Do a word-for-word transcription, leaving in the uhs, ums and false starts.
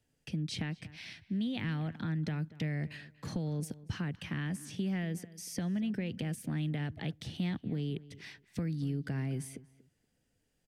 can check me out on Doctor Cole's podcast. He has so many great guests lined up. I can't wait for you guys